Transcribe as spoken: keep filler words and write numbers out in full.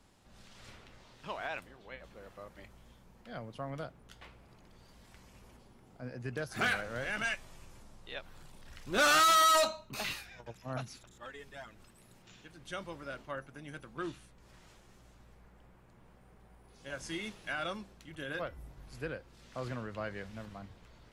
Oh, Adam, you're way up there above me. Yeah, what's wrong with that? I did Destiny right, right? Damn it! Yep. No! Oh, Guardian down. You have to jump over that part, but then you hit the roof. Yeah, see? Adam, you did it. What? Just did it. I was gonna revive you. Never mind.